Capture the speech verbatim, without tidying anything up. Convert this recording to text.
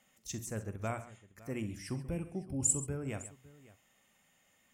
třicet dva, který v Šumperku působil jako